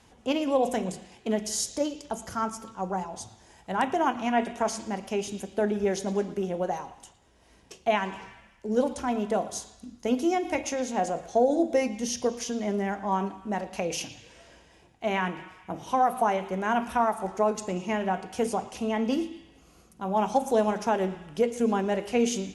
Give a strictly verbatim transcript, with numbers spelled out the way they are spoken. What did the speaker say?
Any little thing was in a state of constant arousal. And I've been on antidepressant medication for thirty years and I wouldn't be here without it. And little tiny dose. Thinking in Pictures has a whole big description in there on medication. And I'm horrified at the amount of powerful drugs being handed out to kids like candy. I want to, hopefully I want to try to get through my medication